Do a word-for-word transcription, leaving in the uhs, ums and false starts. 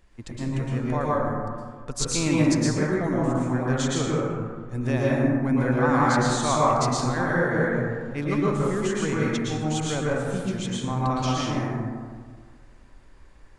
to enter the apartment, but scanned its every corner from where they stood, and then, when their eyes saw its entire area, a look of fierce rage overspread the features of Montage Shan.